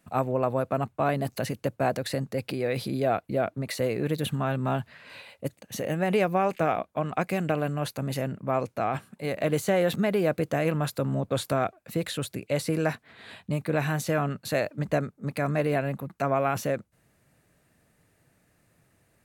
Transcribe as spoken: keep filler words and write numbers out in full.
avulla voi panna painetta sitten päätöksentekijöihin ja, ja miksei yritysmaailmaan. Että se median valta on agendalle nostamisen valtaa. Eli se, jos media pitää ilmastonmuutosta fiksusti esillä, niin kyllähän se on se, mitä, mikä on median niin kuin tavallaan se